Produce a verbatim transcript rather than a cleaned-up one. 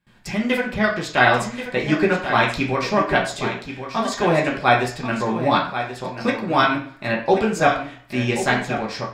ten different character styles different that you can apply keyboard shortcuts to. Keyboard I'll just go ahead and apply this to number one. So I'll click one, and it opens up the assigned keyboard shortcut.